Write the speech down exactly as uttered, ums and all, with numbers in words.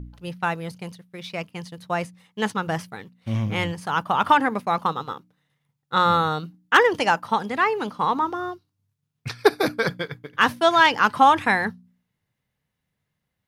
Give me five years cancer free. She had cancer twice, and that's my best friend. Mm-hmm. And so I call I called her before I called my mom. Um, I don't even think I called. Did I even call my mom? I feel like I called her.